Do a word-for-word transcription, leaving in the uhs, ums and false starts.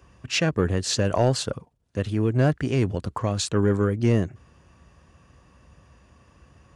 But Shepard had said also that he would not be able to cross the river again.